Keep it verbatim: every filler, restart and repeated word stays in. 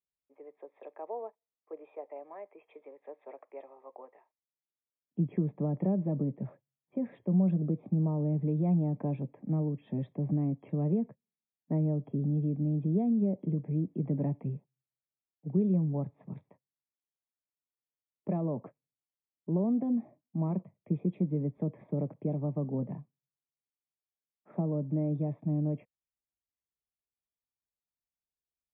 тысяча девятьсот сорокового по десятое мая тысяча девятьсот сорок первого года. И чувство отрад забытых, тех, что, может быть, немалое влияние окажут на лучшее, что знает человек, на мелкие невидные деяния любви и доброты. Уильям Уордсворт. Пролог. Лондон, март тысяча девятьсот сорок первого года. Холодная ясная ночь